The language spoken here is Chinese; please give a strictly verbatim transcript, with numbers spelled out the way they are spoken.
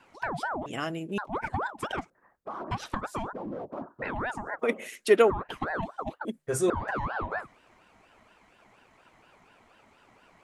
你啊，你你会觉得，可是。